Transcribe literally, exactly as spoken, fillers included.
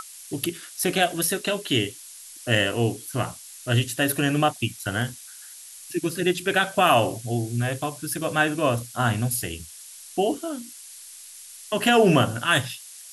O que você quer, você quer o quê? É, ou, sei lá, a gente tá escolhendo uma pizza, né? Você gostaria de pegar qual? Ou, né, qual que você go- mais gosta? Ai, não sei. Porra, qualquer uma. Ai,